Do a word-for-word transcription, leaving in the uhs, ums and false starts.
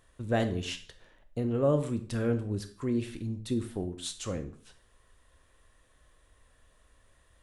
vanished, and love returned with grief in twofold strength.